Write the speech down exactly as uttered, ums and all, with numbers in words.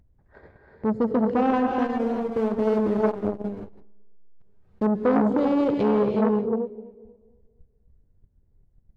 Entonces, se nos va a estar de Entonces, eh,